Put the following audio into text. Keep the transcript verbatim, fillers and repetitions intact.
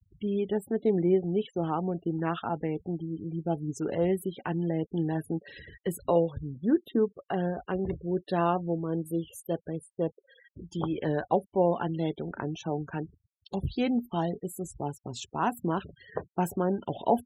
die das mit dem Lesen nicht so haben und dem Nacharbeiten, die lieber visuell sich anleiten lassen, ist auch ein YouTube-Angebot äh, da, wo man sich Step by Step die äh, Aufbauanleitung anschauen kann. Auf jeden Fall ist es was, was Spaß macht, was man auch auf,